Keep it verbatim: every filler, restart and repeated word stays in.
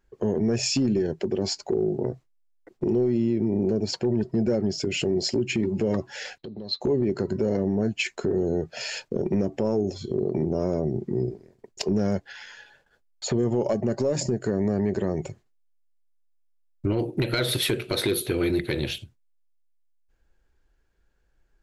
насилия подросткового. Ну и надо вспомнить недавний совершенно случай в Подмосковье, когда мальчик напал на, на своего одноклассника, на мигранта. Ну, мне кажется, все это последствия войны, конечно.